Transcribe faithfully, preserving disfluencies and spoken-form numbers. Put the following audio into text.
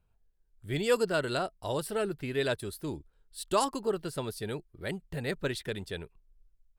వినియోగదారుల అవసరాలు తీరేలా చూస్తూ స్టాకు కొరత సమస్యను వెంటనే పరిష్కరించాను.